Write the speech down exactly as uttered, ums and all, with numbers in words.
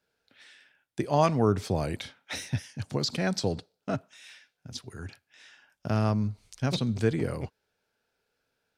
The onward flight was canceled. That's weird. Um, have some video.